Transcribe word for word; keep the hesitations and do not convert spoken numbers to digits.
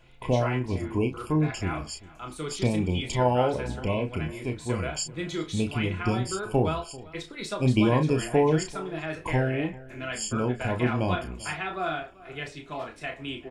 crowned with great fir trees, um, so standing tall and dark and thick woods, making a dense forest. Well, and beyond this forest, cold, snow-covered mountains. I have a, I guess you call it a technique.